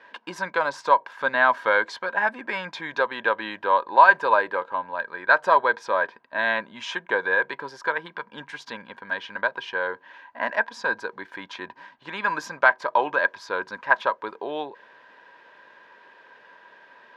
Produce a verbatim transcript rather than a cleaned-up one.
isn't going to stop for now, folks, but have you been to w w w dot live delay dot com lately? That's our website, and you should go there because it's got a heap of interesting information about the show and episodes that we've featured. You can even listen back to older episodes and catch up with all